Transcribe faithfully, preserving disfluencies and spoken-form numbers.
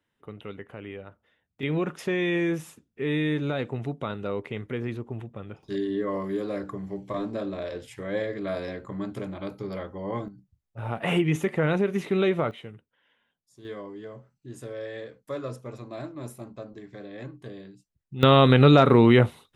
Control de calidad. DreamWorks es eh, la de Kung Fu Panda, ¿o qué empresa hizo Kung Fu Panda? Sí, obvio, la de Kung Fu Panda, la de Shrek, la de Cómo entrenar a tu dragón. Ah, ey, ¿viste que van a hacer disque un live action? Sí, obvio. Y se ve, pues los personajes no están tan diferentes. No, menos la rubia.